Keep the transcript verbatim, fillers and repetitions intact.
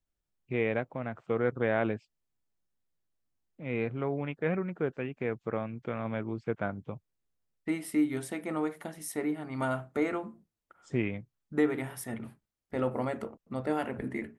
que era con actores reales. Eh, es lo único, es el único detalle que de pronto no me guste tanto. Sí, sí, yo sé que no ves casi series animadas, pero Sí, deberías hacerlo. Te lo prometo, no te vas a arrepentir.